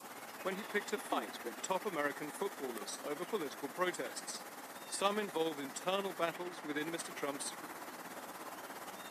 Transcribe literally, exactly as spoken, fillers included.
when he picked a fight with top American footballers over political protests. Some involved internal battles within Mister Trump's